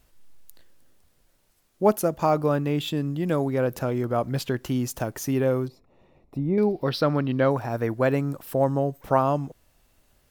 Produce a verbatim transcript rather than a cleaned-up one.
What's up, Hogline Nation? You know we gotta tell you about Mister T's Tuxedos. Do you or someone you know have a wedding, formal, prom,